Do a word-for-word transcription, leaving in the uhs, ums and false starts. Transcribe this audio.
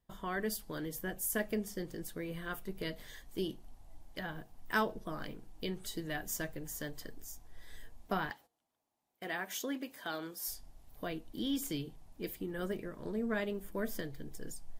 The hardest one is that second sentence where you have to get the uh, outline into that second sentence. But it actually becomes quite easy if you know that you're only writing four sentences